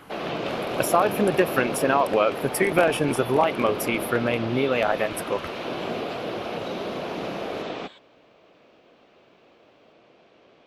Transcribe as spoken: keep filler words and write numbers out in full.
Aside from the difference in artwork, the two versions of Leitmotif remain nearly identical.